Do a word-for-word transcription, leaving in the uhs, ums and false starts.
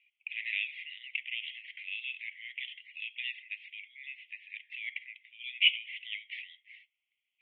Ein Haufen angebrachter Skala ermöglicht das Ablesen des Volumens des erzeugten Kohlenstoffdioxids.